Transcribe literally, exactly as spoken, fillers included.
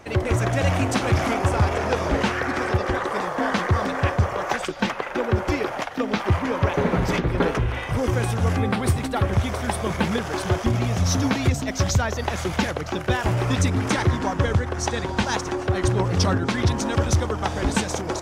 He plays a dedicated to educate side delivery. Because of the constant involvement, I'm an active participant. Knowing the deal, flowing with real rap and articulate. Professor of linguistics, Doctor Gigs through smoking lyrics. My duty is a studious exercise in esoterics. The battle, the ticky-tacky, barbaric, aesthetic, plastic. I explore uncharted regions never discovered by predecessors.